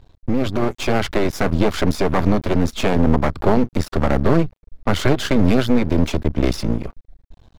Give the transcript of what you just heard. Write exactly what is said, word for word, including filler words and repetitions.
Между чашкой с объевшимся во внутренность чайным ободком и сковородой, пошедшей нежной дымчатой плесенью.